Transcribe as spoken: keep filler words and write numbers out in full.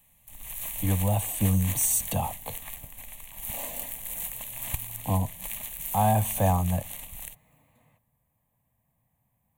you're left feeling stuck. Well, I have found that